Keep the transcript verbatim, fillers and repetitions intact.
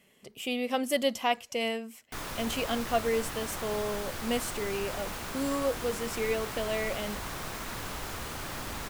She becomes a detective, and she uncovers this whole mystery of who was the serial killer, and